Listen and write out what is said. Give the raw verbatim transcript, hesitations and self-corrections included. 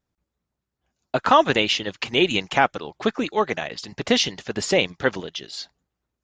A combination of Canadian capital quickly organized and petitioned for the same privileges.